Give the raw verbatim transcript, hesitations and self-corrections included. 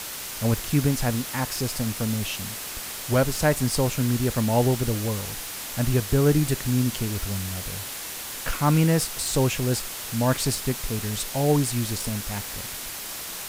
and with Cubans having access to information, websites and social media from all over the world, and the ability to communicate with one another, communist, socialist, Marxist dictators always use the same tactic.